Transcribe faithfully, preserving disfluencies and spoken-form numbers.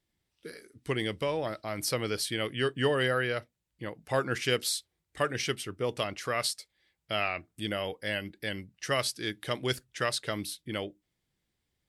putting a bow on, on some of this, you know, your, your area, you know, partnerships, partnerships are built on trust, uh, you know, and, and trust, it come with trust comes, you know,